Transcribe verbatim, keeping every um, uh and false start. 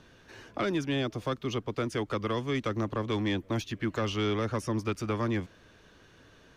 Ale nie zmienia to faktu, że potencjał kadrowy i tak naprawdę umiejętności piłkarzy Lecha są zdecydowanie